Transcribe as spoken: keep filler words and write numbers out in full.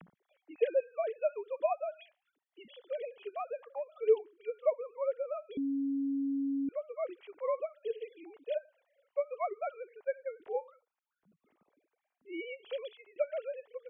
Idziemy swoim za dużo badać i przez przypadek odkrył, że problem polega na tym. Pracowali przy porodach w pierwszej klinice, pracowali także przy sekcjach zwłok i przenosili zakażenie z